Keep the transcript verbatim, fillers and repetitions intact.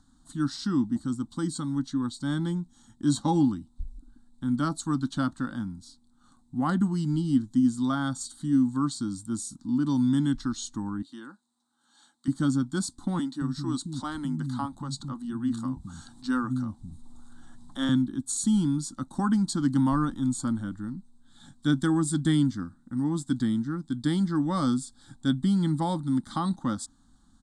your shoe, because the place on which you are standing is holy. And that's where the chapter ends. Why do we need these last few verses, this little miniature story here? Because at this point, Yehoshua is planning the conquest of Jericho, Jericho. And it seems, according to the Gemara in Sanhedrin, that there was a danger. And what was the danger? The danger was that being involved in the conquest